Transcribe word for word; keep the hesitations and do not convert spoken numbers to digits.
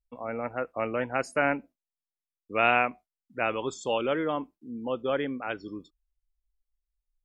آنلاین هستند و در واقع سوالی رو ما داریم از روز